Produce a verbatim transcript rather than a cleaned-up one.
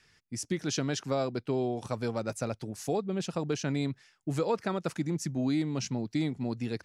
הספיק לשמש כבר בתור חבר ועדת סל התרופות במשך הרבה שנים, ובעוד כמה תפקידים ציבוריים משמעותיים, כמו דירקטור